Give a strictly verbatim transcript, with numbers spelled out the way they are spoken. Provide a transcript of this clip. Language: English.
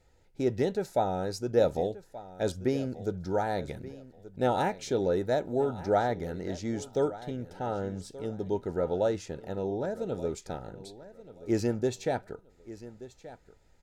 He identifies the devil as being the dragon. Now, actually, that word dragon is used thirteen times in the book of Revelation, and eleven of those times is in this chapter.